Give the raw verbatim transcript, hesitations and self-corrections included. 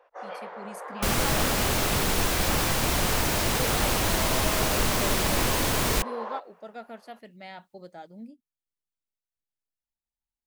पीछे पूरी स्क्रीन होगा ऊपर का खर्चा फिर मैं आपको बता दूंगी।